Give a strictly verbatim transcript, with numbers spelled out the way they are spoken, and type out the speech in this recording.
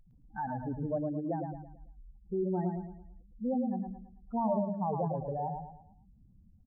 อ่านหนังสือพิมพ์วันนี้ยังคือไหมเรื่องนั้นกลายเป็นข่าวใหญ่ไปแล้ว